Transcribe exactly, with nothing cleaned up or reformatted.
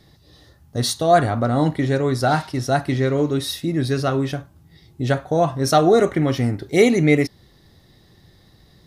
da história. Abraão que gerou Isaac, Isaac gerou dois filhos, Esaú e Jacó. Esaú era o primogênito. Ele merecia